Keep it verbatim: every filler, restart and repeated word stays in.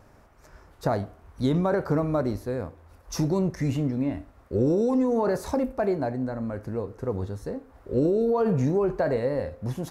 자, 옛말에 그런 말이 있어요. 죽은 귀신 중에 오, 유월에 서리빨이 나린다는 말 들어, 들어보셨어요? 오월, 유월 달에 무슨